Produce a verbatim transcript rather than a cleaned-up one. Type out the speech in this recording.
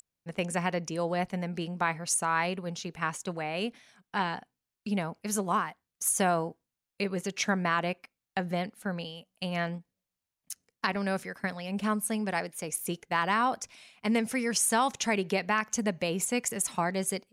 the things I had to deal with, and then being by her side when she passed away, uh, you know, it was a lot. So it was a traumatic event for me. And I don't know if you're currently in counseling, but I would say seek that out. And then for yourself, try to get back to the basics as hard as it